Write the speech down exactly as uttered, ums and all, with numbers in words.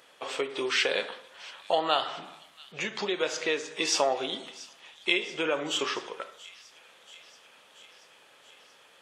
Feuilleté au chair, on a du poulet basquez et sans riz et de la mousse au chocolat.